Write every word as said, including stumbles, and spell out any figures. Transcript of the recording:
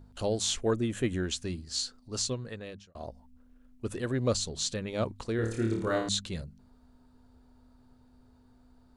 Tall, swarthy figures these, lissom and agile, with every muscle standing out clear through the brown skin.